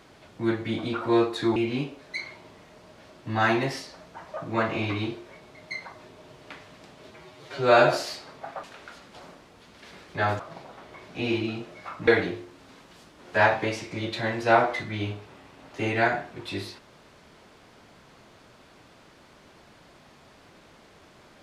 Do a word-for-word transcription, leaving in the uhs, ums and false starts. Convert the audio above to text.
would be equal to eighty minus one hundred eighty plus, now eighty, thirty. That basically turns out to be theta, which is